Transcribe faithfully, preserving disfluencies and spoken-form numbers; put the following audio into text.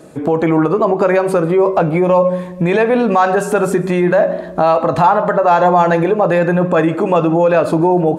റിപ്പോർട്ടിലുള്ളത്. നമുക്കറിയാം Sergio Aguero നിലവിൽ Manchester സിറ്റിയുടെ പ്രധാനപ്പെട്ട താരമാണെങ്കിലും അദ്ദേഹത്തിന് പരിക്കും അതുപോലെ അസുഖവും